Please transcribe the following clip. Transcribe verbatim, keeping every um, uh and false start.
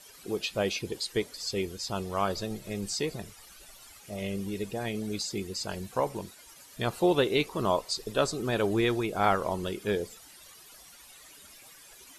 which they should expect to see the sun rising and setting. And yet again we see the same problem. Now for the equinox, it doesn't matter where we are on the Earth.